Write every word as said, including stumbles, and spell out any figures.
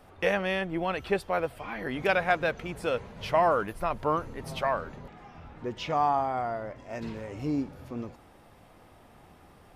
Yeah, man, you want it kissed by the fire. You got to have that pizza charred. It's not burnt, it's charred. The char and the heat from the